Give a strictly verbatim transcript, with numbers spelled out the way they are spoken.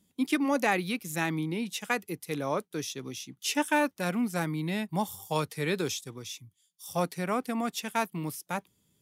اینکه ما در یک زمینه‌ای چقدر اطلاعات داشته باشیم، چقدر در اون زمینه ما خاطره داشته باشیم، خاطرات ما چقدر مثبت